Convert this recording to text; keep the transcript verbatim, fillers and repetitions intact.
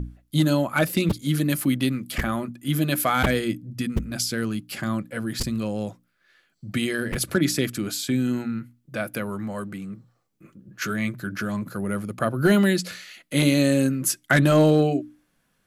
You know, I think even if we didn't count, even if I didn't necessarily count every single beer, it's pretty safe to assume that there were more being drank or drunk or whatever the proper grammar is. And I know